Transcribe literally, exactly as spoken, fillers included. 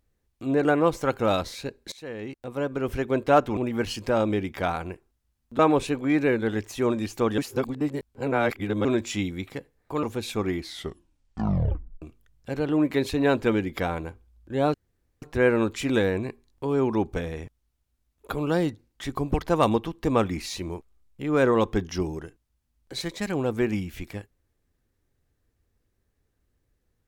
Nella nostra classe, sei avrebbero frequentato università americane. Dovevamo seguire le lezioni di storia e civiche con il professor Esso. Era l'unica insegnante americana. Le altre erano cilene o europee. Con lei ci comportavamo tutte malissimo. Io ero la peggiore. Se c'era una verifica,